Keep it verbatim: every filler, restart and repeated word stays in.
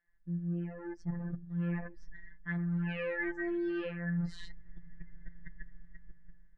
Years and years and years and years.